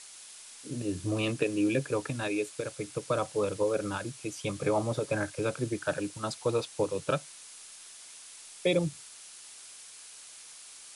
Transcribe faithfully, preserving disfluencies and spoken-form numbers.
Es muy entendible, creo que nadie es perfecto para poder gobernar y que siempre vamos a tener que sacrificar algunas cosas por otras, pero